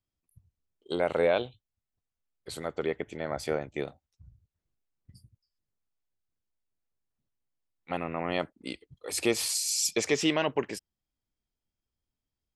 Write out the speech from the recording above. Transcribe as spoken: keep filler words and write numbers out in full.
La real es una teoría que tiene demasiado sentido. Mano, no me... y- Es que, es, es que sí, mano, porque